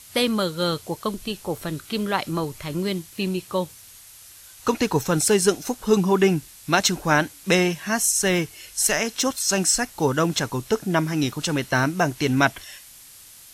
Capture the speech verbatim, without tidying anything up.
tê em giê của Công ty Cổ phần Kim loại Màu Thái Nguyên Vimico. Công ty Cổ phần Xây dựng Phúc Hưng Holding, mã chứng khoán bê hát xê sẽ chốt danh sách cổ đông trả cổ tức năm hai nghìn không trăm mười tám bằng tiền mặt